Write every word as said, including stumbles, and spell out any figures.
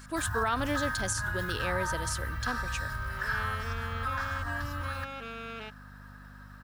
Force barometers are tested when the air is at a certain temperature.